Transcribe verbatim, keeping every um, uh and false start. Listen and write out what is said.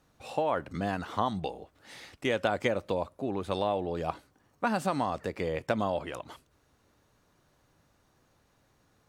Hard Man Humble tietää kertoa kuuluisa laulu ja vähän samaa tekee tämä ohjelma.